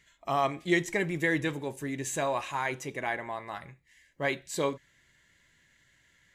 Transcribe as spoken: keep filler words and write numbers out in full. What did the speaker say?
Um, it's going to be very difficult for you to sell a high ticket item online, right? So